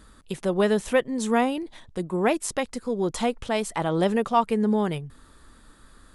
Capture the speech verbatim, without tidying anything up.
If the weather threatens rain, the great spectacle will take place at eleven o'clock in the morning.